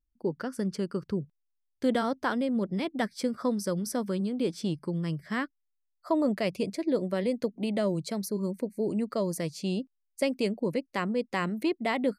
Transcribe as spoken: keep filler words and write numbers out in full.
của các dân chơi cực thủ. Từ đó tạo nên một nét đặc trưng không giống so với những địa chỉ cùng ngành khác. Không ngừng cải thiện chất lượng và liên tục đi đầu trong xu hướng phục vụ nhu cầu giải trí, danh tiếng của Vic tám mươi tám vi ai pi đã được